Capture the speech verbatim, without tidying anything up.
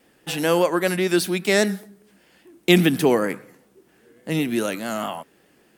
You know what we're going to do this weekend? Inventory. I need to be like, oh,